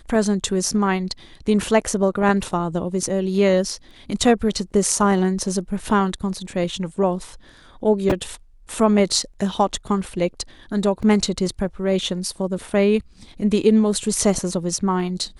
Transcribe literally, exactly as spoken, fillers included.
present to his mind, the inflexible grandfather of his early years, interpreted this silence as a profound concentration of wrath, augured f- from it a hot conflict, and augmented his preparations for the fray in the inmost recesses of his mind.